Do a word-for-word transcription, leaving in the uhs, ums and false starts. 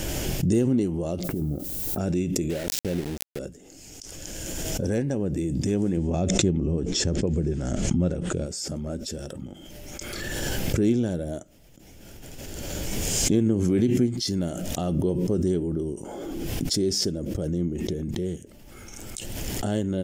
దేవుని వాక్యము ఆ రీతిగా సెలవిస్తుంది. రెండవది, దేవుని వాక్యంలో చెప్పబడిన మరొక సమాచారము. ప్రియులారా, నిన్ను విడిపించిన ఆ గొప్ప దేవుడు చేసిన పని ఏమిటంటే, ఆయన